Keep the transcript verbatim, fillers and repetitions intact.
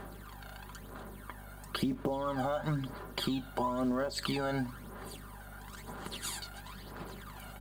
Keep on hunting, keep on rescuing.